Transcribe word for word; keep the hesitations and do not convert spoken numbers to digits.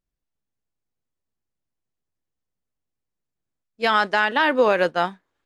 Ya derler bu arada.